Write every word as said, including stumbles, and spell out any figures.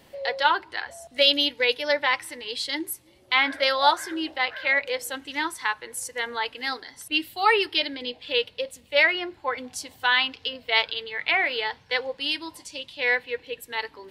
a dog does. They need regular vaccinations, and they will also need vet care if something else happens to them, like an illness. Before you get a mini pig, it's very important to find a vet in your area that will be able to take care of your pig's medical needs.